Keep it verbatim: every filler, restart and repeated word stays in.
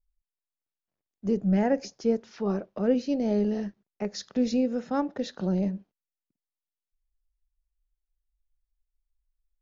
Dit merk stiet foar orizginele, ekskluzive famkeskleuren.